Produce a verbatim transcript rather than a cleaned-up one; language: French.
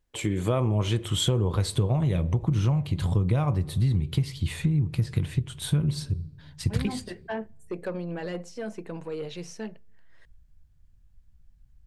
Tu vas manger tout seul au restaurant, il y a beaucoup de gens qui te regardent et te disent mais qu'est-ce qu'il fait ou qu'est-ce qu'elle fait toute seule? C'est c'est Oui, non, triste. c'est ça. C'est comme une maladie, hein, c'est comme voyager seul.